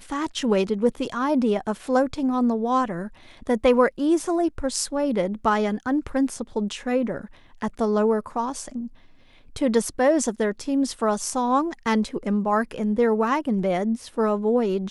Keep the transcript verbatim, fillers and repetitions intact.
infatuated with the idea of floating on the water that they were easily persuaded by an unprincipled trader at the lower crossing to dispose of their teams for a song and to embark in their wagon beds for a voyage